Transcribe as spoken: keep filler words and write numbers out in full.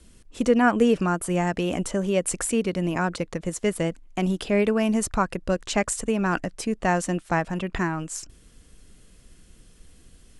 He did not leave Maudesley Abbey until he had succeeded in the object of his visit, and he carried away in his pocketbook checks to the amount of two thousand five hundred pounds.